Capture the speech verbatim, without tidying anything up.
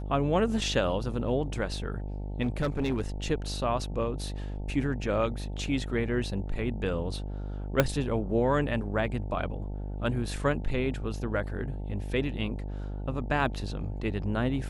On one of the shelves of an old dresser, in company with chipped sauce boats, pewter jugs, cheese graters, and paid bills, rested a worn and ragged Bible, on whose front page was the record, in faded ink, of a baptism dated ninety-five